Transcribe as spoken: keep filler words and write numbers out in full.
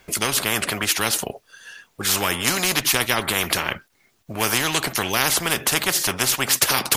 Those games can be stressful, which is why you need to check out Game Time. Whether you're looking for last-minute tickets to this week's top